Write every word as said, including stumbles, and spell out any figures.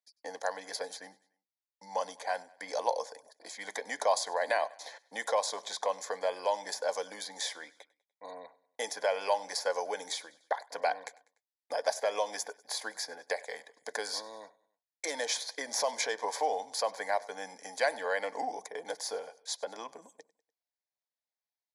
in the Premier League, essentially, money can be a lot of things. If you look at Newcastle right now, Newcastle have just gone from their longest ever losing streak mm. into their longest ever winning streak, back to back. Mm. Like that's their longest streaks in a decade. Because mm. in a, in some shape or form, something happened in, in January, and then, ooh, okay, let's uh, spend a little bit of money.